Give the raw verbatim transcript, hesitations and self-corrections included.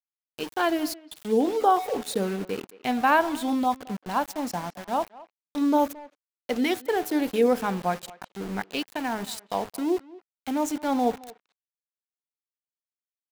Ik ga dus zondag op solo date. En waarom zondag in plaats van zaterdag? Omdat het ligt er natuurlijk heel erg aan wat je gaat doen. Maar ik ga naar een stad toe. En als ik dan op